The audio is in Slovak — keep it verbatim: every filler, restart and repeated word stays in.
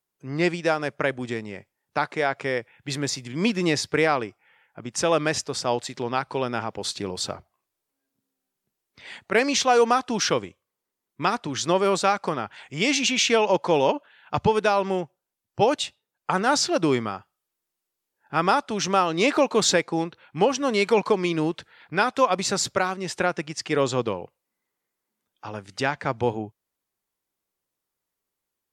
nevídané prebudenie. Také, aké by sme si my dnes priali, aby celé mesto sa ocitlo na kolenách a postilo sa. Premýšľaj o Matúšovi. Matúš z Nového zákona. Ježiš išiel okolo a povedal mu, poď a nasleduj ma. A Matúš mal niekoľko sekúnd, možno niekoľko minút na to, aby sa správne strategicky rozhodol. Ale vďaka Bohu